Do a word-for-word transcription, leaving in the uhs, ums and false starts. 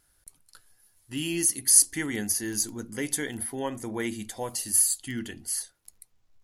These experiences would later inform the way he taught his students.